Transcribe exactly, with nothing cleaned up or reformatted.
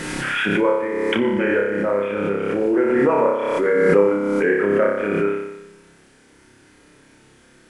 w sytuacji trudnej, jakiej znalazł się zespół, rezygnować w kontakcie z zespołem.